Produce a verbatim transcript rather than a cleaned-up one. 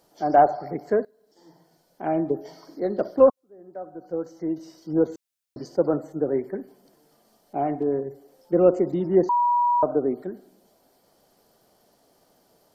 and as predicted. And end up close to the end of the third stage, we were seeing disturbance in the vehicle, and uh, there was a deviation of the vehicle.